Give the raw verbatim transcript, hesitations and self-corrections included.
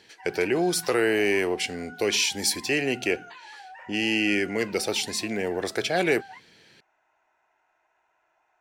Это люстры, в общем, точечные светильники. И мы достаточно сильно его раскачали.